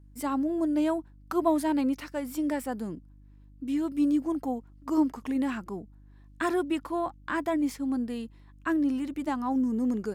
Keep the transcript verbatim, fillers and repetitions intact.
जामुं मोननायाव गोबाव जानायनि थाखाय जिंगा जादों। बेयो बिनि गुनखौ गोहोम खोख्लैनो हागौ, आरो बेखौ आदारनि सोमोन्दै आंनि लिरबिदांआव नुनो मोनगोन।